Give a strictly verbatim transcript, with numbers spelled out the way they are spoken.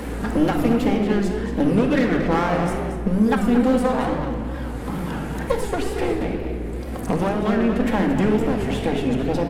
Nothing changes, and nobody replies, nothing goes on. It's frustrating. Although I'm learning to try and deal with my frustrations because I